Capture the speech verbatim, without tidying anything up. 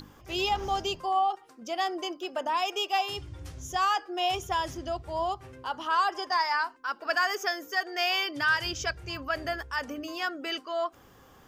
PM Modi को जन्मदिन की बधाई दी गई, साथ में सांसदों को आभार जताया। आपको बता दें, संसद ने नारी शक्ति वंदन अधिनियम बिल को